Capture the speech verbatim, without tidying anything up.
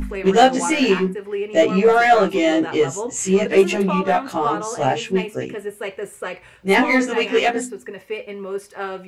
We'd love to see you. That U R L again is c f h o u dot com slash weekly. Because it's like this, like, now here's the weekly episode. So it's going to fit in most of